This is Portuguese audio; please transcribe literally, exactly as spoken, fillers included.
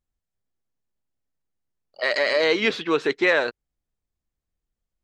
É, é, é isso que você quer?